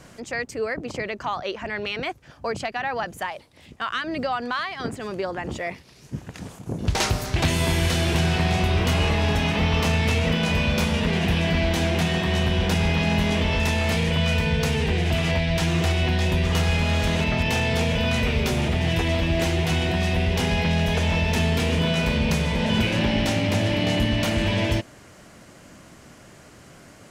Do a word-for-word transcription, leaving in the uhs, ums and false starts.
adventure tour, be sure to call eight hundred Mammoth or check out our website. Now I'm going to go on my own snowmobile adventure.